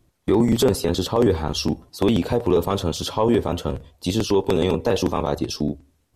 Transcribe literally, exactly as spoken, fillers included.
由于正弦是超越函数，所以开普勒方程是超越方程，即是说不能用代数方法解出。